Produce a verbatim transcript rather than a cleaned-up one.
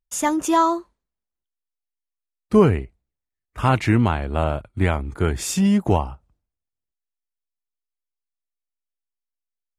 香蕉。对，他只买了两个西瓜。